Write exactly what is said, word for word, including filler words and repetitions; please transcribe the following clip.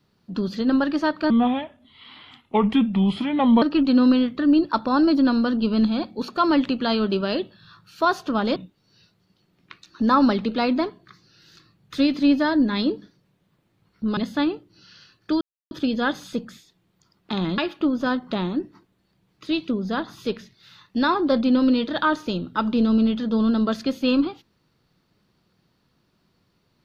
दूसरे नंबर के साथ करना है, और जो दूसरे नंबर की डिनोमिनेटर मीन अपॉन में जो नंबर गिवन है उसका मल्टीप्लाई और डिवाइड फर्स्ट वाले। Now multiply them, three three jar nine minus sign, to three jar six and five to jar ten, three to jar six. Now the denominator are same. अब denominator दोनों numbers के same है,